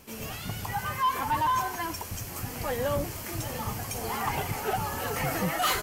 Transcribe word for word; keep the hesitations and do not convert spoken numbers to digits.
เอาไปรับต้นเลยขนลง